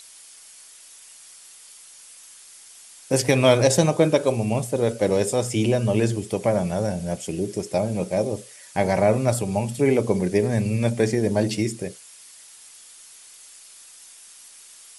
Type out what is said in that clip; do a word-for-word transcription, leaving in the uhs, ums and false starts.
Es que no, eso no cuenta como Monster, pero eso a Sila no les gustó para nada, en absoluto, estaban enojados. Agarraron a su monstruo y lo convirtieron en una especie de mal chiste.